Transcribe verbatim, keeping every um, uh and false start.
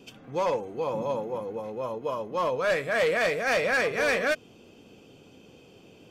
Whoa, whoa, whoa, whoa, whoa, whoa, whoa, whoa, hey, hey, hey, hey, hey, hey, hey!